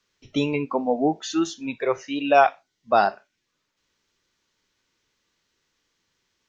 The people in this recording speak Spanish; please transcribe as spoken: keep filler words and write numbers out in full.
distinguen como Buxus microphylla var.